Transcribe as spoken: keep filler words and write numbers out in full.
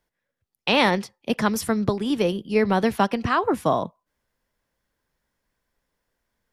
And it comes from believing you're motherfucking powerful.